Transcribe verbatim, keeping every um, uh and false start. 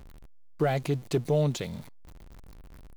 Ragged debonding.